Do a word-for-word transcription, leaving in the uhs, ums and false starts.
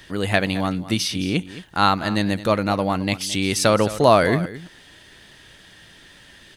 really have anyone this year, um, and then they've got another one next year, so it'll flow.